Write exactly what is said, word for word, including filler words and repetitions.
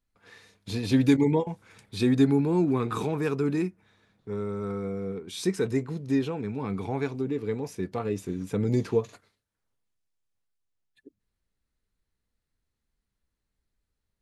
J'ai j'ai eu des moments j'ai eu des moments où un grand verre de lait, heu, je sais que ça dégoûte des gens, mais moi, un grand verre de lait, vraiment, c'est pareil, c'est ça me nettoie.